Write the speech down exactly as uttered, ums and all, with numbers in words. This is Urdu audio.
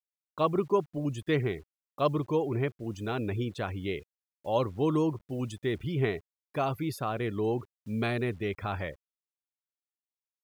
قبر کو پوجتے ہیں، قبر کو انہیں پوجنا نہیں چاہیے، اور وہ لوگ پوجتے بھی ہیں، کافی سارے لوگ میں نے دیکھا ہے۔